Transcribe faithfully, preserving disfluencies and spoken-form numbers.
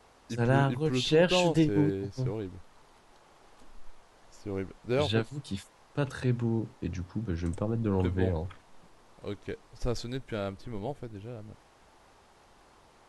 Il Ça pleut, la il pleut tout le recherche temps, des mots. c'est c'est horrible. C'est horrible. D'ailleurs, J'avoue qu'il fait pas très beau. Et du coup, bah, je vais me permettre de c'est l'enlever. bon. Hein. Ok. Ça a sonné depuis un petit moment en fait déjà. là.